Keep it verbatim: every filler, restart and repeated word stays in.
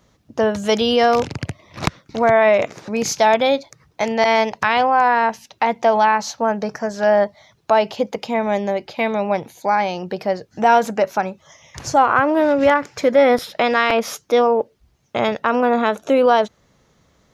the video where I restarted, and then I laughed at the last one because the bike hit the camera and the camera went flying, because that was a bit funny. So I'm gonna react to this, and I still, and I'm gonna have three lives.